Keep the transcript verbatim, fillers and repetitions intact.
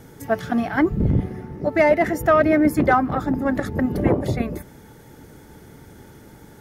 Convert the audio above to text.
Wat gaan hier aan? Op die huidige stadium is die dam agt en twintig punt twee persent